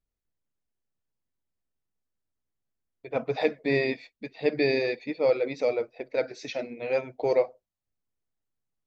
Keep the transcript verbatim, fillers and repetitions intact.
طب بتحب بتحب فيفا ولا بيسا، ولا بتحب تلعب بلاي ستيشن غير الكورة؟